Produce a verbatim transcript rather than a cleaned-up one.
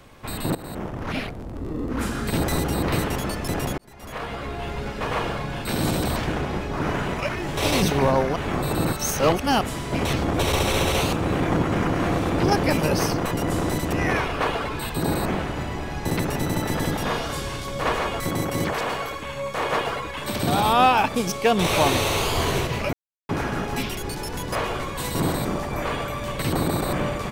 He's rolling. Filling up. Look at this. Ah, he's coming for me.